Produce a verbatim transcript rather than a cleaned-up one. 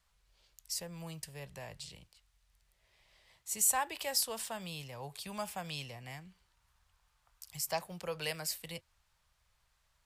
Isso é muito verdade, gente. Se sabe que a sua família, ou que uma família, né, está com problemas